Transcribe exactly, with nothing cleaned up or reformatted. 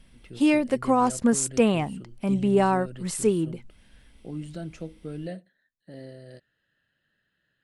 Here the cross must stand and be our seed. O yüzden çok böyle e,